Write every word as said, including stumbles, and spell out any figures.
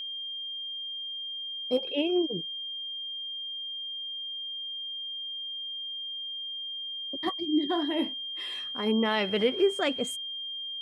It is. I know. I know, but it is like a